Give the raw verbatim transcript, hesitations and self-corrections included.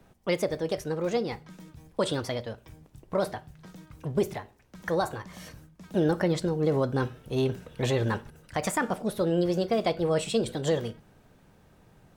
Рецепт этого кекса на вооружение. Очень вам советую. Просто, быстро, классно. Но, конечно, углеводно и жирно. Хотя сам по вкусу не возникает от него ощущения, что он жирный.